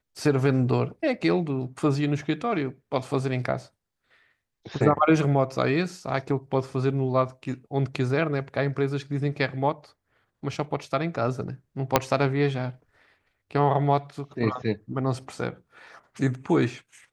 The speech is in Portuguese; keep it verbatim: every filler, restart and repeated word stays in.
ser vendedor. É aquele do que fazia no escritório, pode fazer em casa. Porque há Sim. vários remotos. Há esse, há aquele que pode fazer no lado que, onde quiser, né? Porque há empresas que dizem que é remoto, mas só pode estar em casa, né? Não pode estar a viajar. Que é um remoto que Sim, pronto, sim. mas não se percebe. E depois.